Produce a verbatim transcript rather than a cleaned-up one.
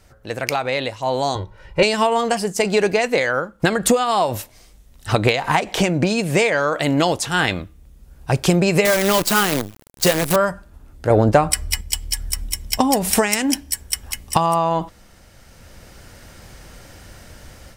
Letra clave L, how long? Hey, how long does it take you to get there? Number twelve. Okay, I can be there in no time. I can be there in no time. Jennifer, pregunta. Oh, friend. Uh,